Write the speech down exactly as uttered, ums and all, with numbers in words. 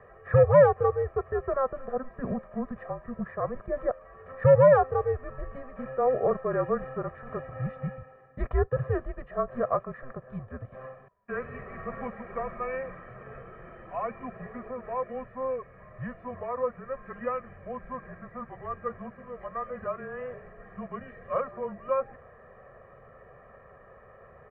शोभा यात्रा में सत्य सनातन धर्म से उत्पन्न झांकियों को शामिल किया गया। शोभा यात्रा में विभिन्न देवी देवताओं और पर्यावरण संरक्षण का संदेश दी। इकहत्तर से अधिक झांकियां आकर्षण का केंद्र रही। सबको शुभकामनाएं। आज जो घृतेश्वर महामहोत्सव एक सौ बारहवां जन्म कल्याण महोत्सव घृतेश्वर भगवान का ज्योति में मनाने जा रहे हैं, जो बड़ी हर्ष और उल्लास